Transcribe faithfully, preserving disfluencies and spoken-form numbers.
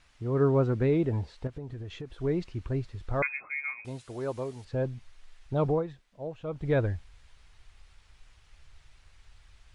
The order was obeyed, and stepping to the ship's waist, he placed his power against the whaleboat and said, "Now boys, all shove together."